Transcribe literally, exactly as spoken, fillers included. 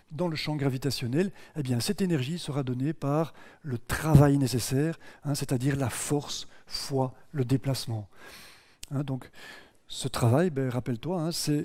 dans le champ gravitationnel, eh bien, cette énergie sera donnée par le travail nécessaire, hein, c'est-à-dire la force fois le déplacement. Hein, donc, ce travail, ben, rappelle-toi, hein, c'est